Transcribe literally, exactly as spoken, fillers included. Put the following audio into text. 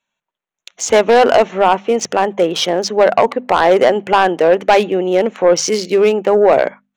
Several of Ruffin's plantations were occupied and plundered by Union forces during the war.